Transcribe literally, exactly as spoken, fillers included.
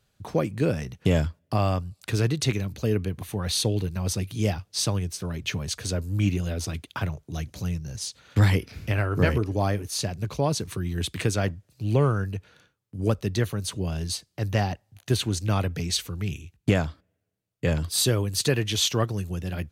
quite good. Yeah. Um, because I did take it out and play it a bit before I sold it, and I was like, yeah, selling it's the right choice. Because immediately I was like, I don't like playing this. Right. And I remembered right. why it sat in the closet for years, because I learned what the difference was and that this was not a bass for me. Yeah. Yeah. So instead of just struggling with it, I